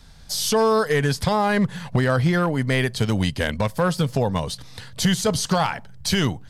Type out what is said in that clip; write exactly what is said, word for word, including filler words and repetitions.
Sir, it is time. We are here. We've made it to the weekend. But first and foremost, to subscribe to